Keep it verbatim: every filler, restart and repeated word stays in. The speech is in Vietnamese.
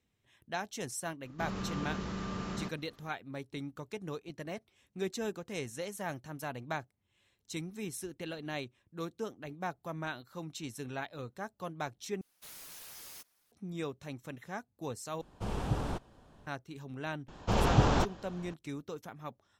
đã chuyển sang đánh bạc trên mạng. Chỉ cần điện thoại, máy tính có kết nối Internet, người chơi có thể dễ dàng tham gia đánh bạc. Chính vì sự tiện lợi này, đối tượng đánh bạc qua mạng không chỉ dừng lại ở các con bạc chuyên nhiều thành phần khác của xã hội. Hà Thị Hồng Lan, giám đốc Trung tâm Nghiên cứu Tội phạm học,